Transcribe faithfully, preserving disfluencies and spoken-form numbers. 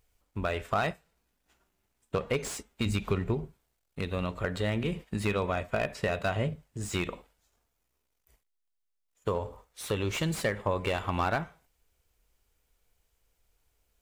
By five, तो x is equal to, ये दोनों कट जाएंगे, जीरो बाई फाइव से आता है जीरो। तो सॉल्यूशन सेट हो गया हमारा